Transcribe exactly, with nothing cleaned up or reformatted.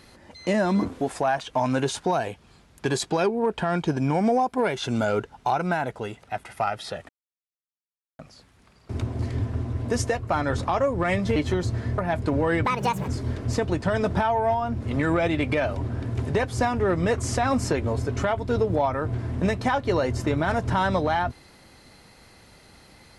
M will flash on the display. The display will return to the normal operation mode automatically after five seconds. This depth finder's auto ranging features never have to worry about adjustments. Simply turn the power on and you're ready to go. The depth sounder emits sound signals that travel through the water and then calculates the amount of time elapsed